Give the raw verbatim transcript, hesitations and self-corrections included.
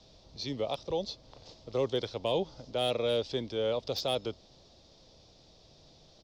Dat zien we achter ons, het rood-witte gebouw. Daar, uh, vindt, uh, of daar staat de